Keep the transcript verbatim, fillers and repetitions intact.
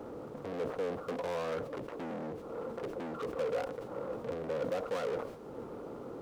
and the change from R to T to C for playback. And uh, that's why it was